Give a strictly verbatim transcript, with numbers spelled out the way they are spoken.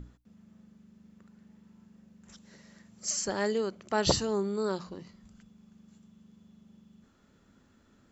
салют пошел на хуй